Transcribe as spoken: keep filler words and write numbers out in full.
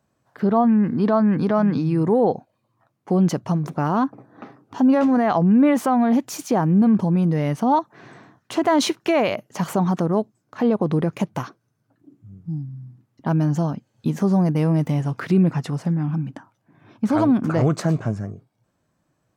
그런 이런 이런 이유로 본 재판부가 판결문의 엄밀성을 해치지 않는 범위 내에서 최대한 쉽게 작성하도록 하려고 노력했다. 음. 라면서 이 소송의 내용에 대해서 그림을 가지고 설명을 합니다. 이 소송 강, 강우찬 네. 판사님.